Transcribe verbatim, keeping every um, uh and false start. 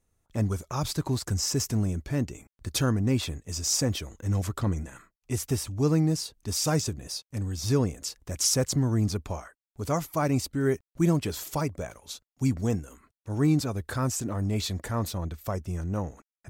And with obstacles consistently impending, determination is essential in overcoming them. It's this willingness, decisiveness, and resilience that sets Marines apart. With our fighting spirit, we don't just fight battles, we win them. Marines are the constant our nation counts on to fight the unknown. And